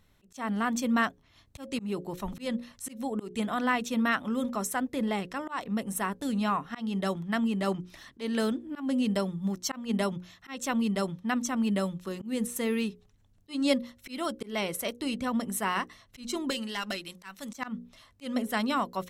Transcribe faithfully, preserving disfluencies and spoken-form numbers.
tràn lan trên mạng. Theo tìm hiểu của phóng viên, dịch vụ đổi tiền online trên mạng luôn có sẵn tiền lẻ các loại mệnh giá từ nhỏ hai nghìn đồng, năm nghìn đồng, đến lớn năm mươi nghìn đồng, một trăm nghìn đồng, hai trăm nghìn đồng, năm trăm nghìn đồng với nguyên series. Tuy nhiên, phí đổi tiền lẻ sẽ tùy theo mệnh giá, phí trung bình là bảy đến tám phần trăm. Tiền mệnh giá nhỏ có phí